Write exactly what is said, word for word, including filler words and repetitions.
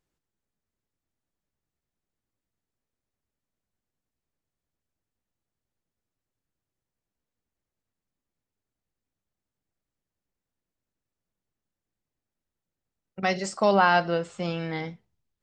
Mais descolado, assim, né?